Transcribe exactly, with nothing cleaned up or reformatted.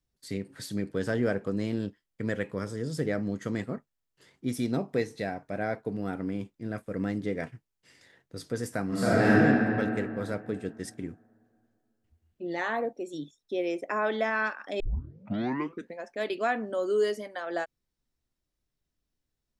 Sí, pues si me puedes ayudar con el que me recojas y eso sería mucho mejor. Y si no, pues ya para acomodarme en la forma en llegar. Entonces, pues estamos hablando y cualquier cosa, pues yo te escribo. Claro que sí. Si quieres, habla, eh, lo que tengas que averiguar, no dudes en hablar.